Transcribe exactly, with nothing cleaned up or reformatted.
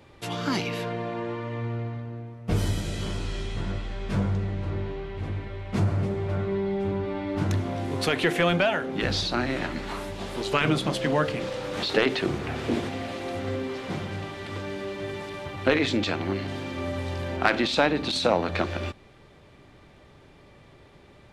Five. Looks like you're feeling better. Yes, I am. Those vitamins must be working. Stay tuned. Ladies and gentlemen, I've decided to sell the company.